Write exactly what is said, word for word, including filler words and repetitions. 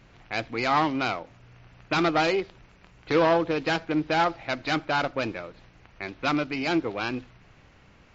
As we all know, some of these, too old to adjust themselves, have jumped out of windows, and some of the younger ones